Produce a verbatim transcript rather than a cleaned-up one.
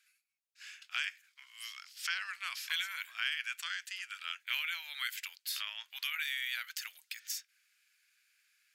Nej, fair enough. Eller hur? Alltså. Nej, det tar ju tid det där. Ja, det har man ju förstått. Ja. Och då är det ju jävligt tråkigt.